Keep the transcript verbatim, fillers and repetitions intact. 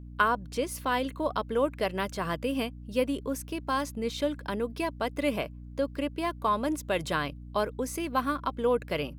आप जिस फ़ाइल को अपलोड करना चाहते हैं यदि उसके पास निःशुल्क अनुज्ञा पत्र है तो कृपया कॉमन्स पर जाएँ और उसे वहाँ अपलोड करें।